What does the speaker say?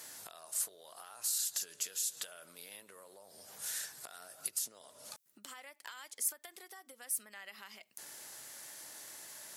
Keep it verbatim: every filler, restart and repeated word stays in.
uh, for us to just uh, meander along. Uh, it's not. Bharat आज स्वतंत्रता दिवस मना रहा है.